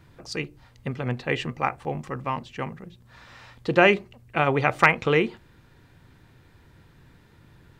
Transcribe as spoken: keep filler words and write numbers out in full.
It's the implementation platform for advanced geometries. Today uh, we have Frank Lee.